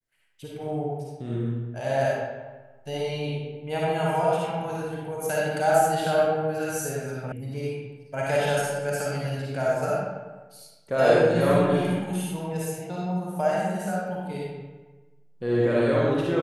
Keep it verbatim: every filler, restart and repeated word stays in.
Tipo, Hum. é, tem. Minha, minha avó tinha uma coisa de quando saía de casa deixava alguma luz acesa, pra ninguém, para que achasse que tivesse alguém dentro de casa, sabe? Daí Cara, eu virou meio que um realmente. costume assim, todo mundo faz e nem sabe por quê. É, cara, realmente